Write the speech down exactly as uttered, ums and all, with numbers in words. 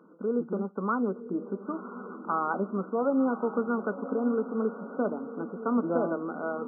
prilike nešto manje od tisuću, a recimo Slovenija, koliko znam, kad su krenuli su imali su sedam, znači samo sedam